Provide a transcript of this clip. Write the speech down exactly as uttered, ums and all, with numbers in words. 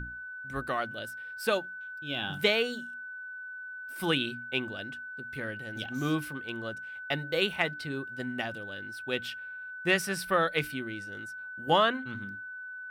regardless. So yeah, they flee England. The Puritans yes. move from England, and they head to the Netherlands, which this is for a few reasons. One, mm-hmm.